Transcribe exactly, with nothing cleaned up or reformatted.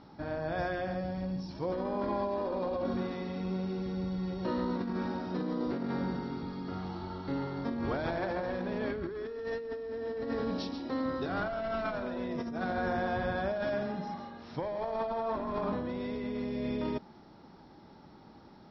Hands for me when it reached down his hands for me.